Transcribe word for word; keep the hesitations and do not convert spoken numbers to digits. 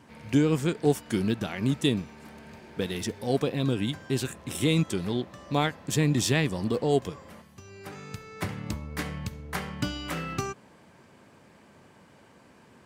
durven of kunnen daar niet in. Bij deze open M R I is er geen tunnel, maar zijn de zijwanden open.